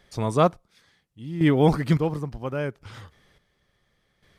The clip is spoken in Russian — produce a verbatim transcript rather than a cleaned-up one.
назад, и он каким-то образом попадает